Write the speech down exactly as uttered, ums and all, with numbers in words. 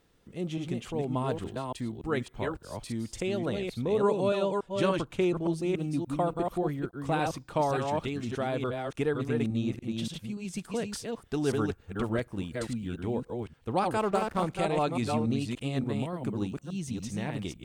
engine control modules, to brake parts, to tail lamps, motor oil, jumper cables, even new carpet for your classic cars, your daily driver. Get everything you need in just a few easy clicks, delivered directly to your door. The rock auto dot com catalog is unique and remarkably easy to navigate.